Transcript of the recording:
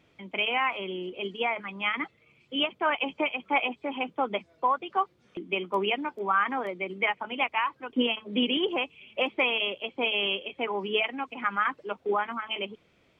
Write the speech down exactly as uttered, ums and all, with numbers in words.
entrega el, el día de mañana. Y esto, este, este, este gesto despótico del gobierno cubano, de, de, de la familia Castro, quien dirige ese, ese, ese gobierno que jamás los cubanos han elegido.